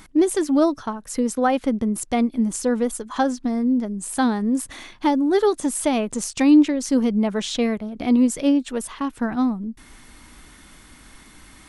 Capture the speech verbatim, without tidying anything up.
Missus Wilcox, whose life had been spent in the service of husband and sons, had little to say to strangers who had never shared it and whose age was half her own.